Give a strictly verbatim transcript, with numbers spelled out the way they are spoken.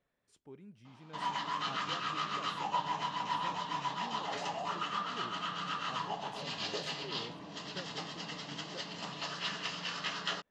por indígenas até a publicação da Constituição em mil novecentos e setenta e oito. A votação do S T F também foi concluída